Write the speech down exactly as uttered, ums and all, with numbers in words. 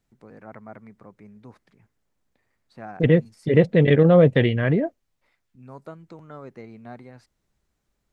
y poder armar mi propia industria. O sea, ¿Quieres, en sí, quieres tener una veterinaria? no tanto una veterinaria,